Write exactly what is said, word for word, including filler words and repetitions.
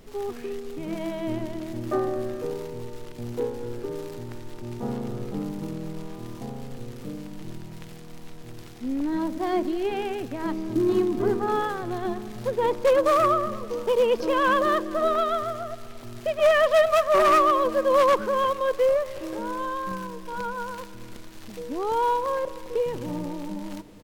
На заре я с ним бывала, за селом встречала сад, свежим воздухом дышала.